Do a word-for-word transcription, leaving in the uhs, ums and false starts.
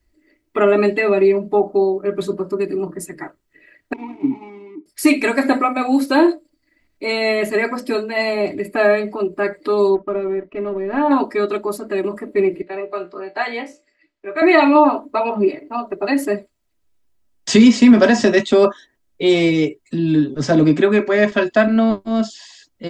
Probablemente varíe un poco el presupuesto que tenemos que sacar. Mm, Sí, creo que este plan me gusta. Eh, sería cuestión de, de estar en contacto para ver qué novedad o qué otra cosa tenemos que planificar en cuanto a detalles. Creo que miramos, vamos bien, ¿no? ¿Te parece? Sí, sí, me parece. De hecho, eh, l- o sea, lo que creo que puede faltarnos